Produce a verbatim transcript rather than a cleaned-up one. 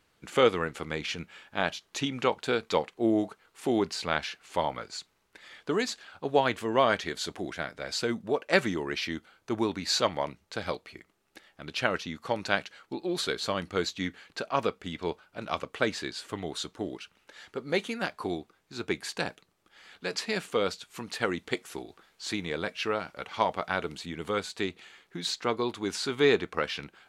Further information at teamdoctor.org forward slash farmers. There is a wide variety of support out there, so whatever your issue, there will be someone to help you. And the charity you contact will also signpost you to other people and other places for more support. But making that call is a big step. Let's hear first from Terry Pickthall, Senior Lecturer at Harper Adams University, who's struggled with severe depression